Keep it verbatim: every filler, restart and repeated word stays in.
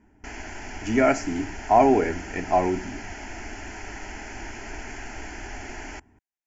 G R C, R O M, and R O D.